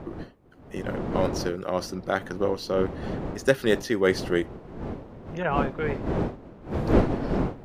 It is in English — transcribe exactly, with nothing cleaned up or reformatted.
you know, answer and ask them back as well. So it's definitely a two-way street. Yeah, I agree.